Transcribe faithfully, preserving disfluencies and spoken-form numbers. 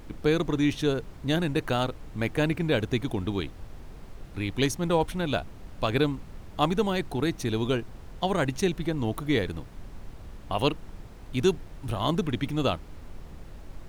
Repair പ്രതീക്ഷിച്ച് ഞാൻ എന്റെ കാർ മെക്കാനിക്കിന്റെ അടുത്തേക്ക് കൊണ്ടുപോയി. റീപ്ലേസ്മെന്റ് ഓപ്ഷനല്ല, പകരം അമിതമായ കുറെ ചെലവുകൾ അവർ അടിച്ചേൽപ്പിക്കാൻ നോക്കുകയായിരുന്നു. അവർ ഇത് ഭ്രാന്ത് പിടിപ്പിക്കുന്നതാണ്.